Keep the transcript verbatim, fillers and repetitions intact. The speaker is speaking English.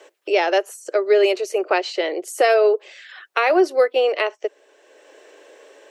Yeah, that's a really interesting question. So I was working at the